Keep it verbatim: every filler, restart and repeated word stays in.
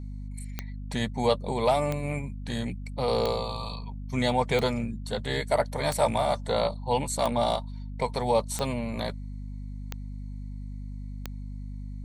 dibuat ulang di uh, dunia modern. Jadi karakternya sama, ada Holmes sama dokter Watson.